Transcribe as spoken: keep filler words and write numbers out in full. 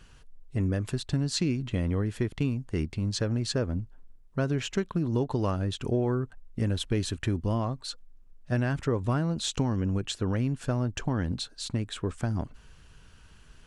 In Memphis, Tennessee, January fifteenth, eighteen seventy-seven, rather strictly localized or in a space of two blocks, and after a violent storm in which the rain fell in torrents, snakes were found.